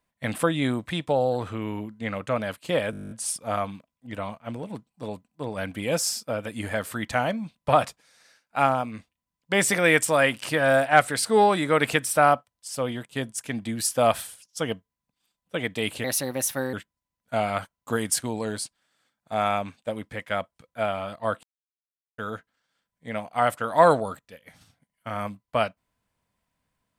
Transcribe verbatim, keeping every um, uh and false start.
And for you people who, you know, don't have kids, um, you know, I'm a little, little, little envious uh, that you have free time. But um, basically, it's like uh, after school, you go to Kid Stop so your kids can do stuff. It's like a, like a daycare service for uh, grade schoolers um, that we pick up uh, our, you know, after our work day. Um, but